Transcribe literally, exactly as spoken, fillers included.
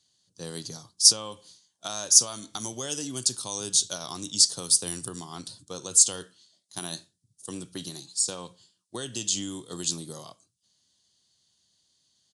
There we go. So, uh, so I'm I'm aware that you went to college uh, on the East Coast there in Vermont, but let's start kind of from the beginning. So, where did you originally grow up?